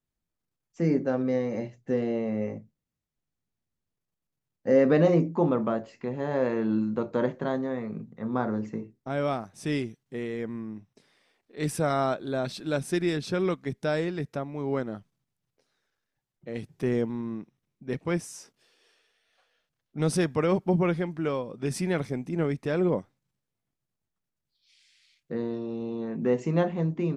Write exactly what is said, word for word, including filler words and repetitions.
Sí, también este eh, Benedict Cumberbatch, que es el Doctor Extraño en, en Marvel, sí. Ahí va, sí. em, esa, la, la serie de Sherlock que está él está muy buena. Este, mm, después, no sé, por vos, vos, por ejemplo, de cine argentino, ¿viste algo? Eh, de cine argentino.